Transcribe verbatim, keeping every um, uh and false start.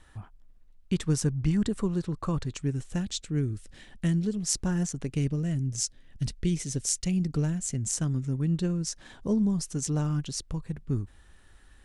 It was a beautiful little cottage with a thatched roof, and little spires at the gable ends, and pieces of stained glass in some of the windows, almost as large as pocket-books.